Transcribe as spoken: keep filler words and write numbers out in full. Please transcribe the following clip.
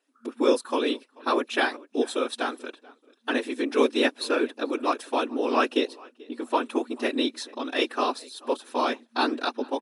with Will's colleague Howard Chang, also of Stanford. And if you've enjoyed the episode and would like to find more like it, you can find Talking Techniques on Acast, Spotify and Apple Podcasts.